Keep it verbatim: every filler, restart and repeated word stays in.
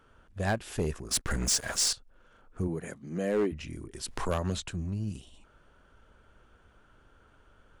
That faithless princess who would have married you is promised to me.